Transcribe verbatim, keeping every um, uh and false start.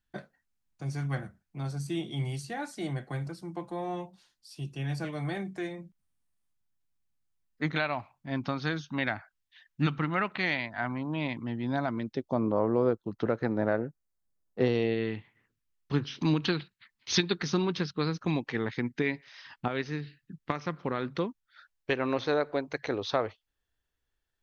Entonces, bueno, no sé si inicias y me cuentas un poco si tienes algo en mente. Sí, claro. Entonces, mira, lo primero que a mí me, me viene a la mente cuando hablo de cultura general, eh, pues muchas, siento que son muchas cosas como que la gente a veces pasa por alto, pero no se da cuenta que lo sabe.